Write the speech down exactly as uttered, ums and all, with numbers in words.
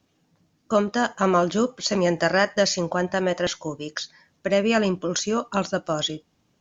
Compta amb aljub semienterrat de cinquanta metres cúbics, previ a la impulsió als depòsits.